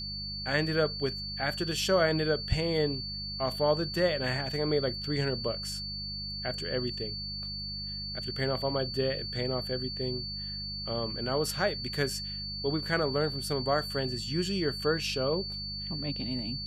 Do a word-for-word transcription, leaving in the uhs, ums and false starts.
I ended up with, after the show, I ended up paying off all the debt, and I, I think I made like three hundred bucks after everything. After paying off all my debt and paying off everything. Um, and I was hyped because what we've kind of learned from some of our friends is usually your first show don't make anything.